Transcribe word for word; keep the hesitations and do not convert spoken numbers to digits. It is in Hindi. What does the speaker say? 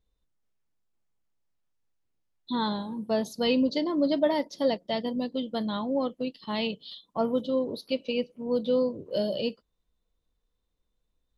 हाँ बस वही, मुझे ना मुझे बड़ा अच्छा लगता है अगर मैं कुछ बनाऊं और कोई खाए, और वो जो उसके फेस वो जो अ, एक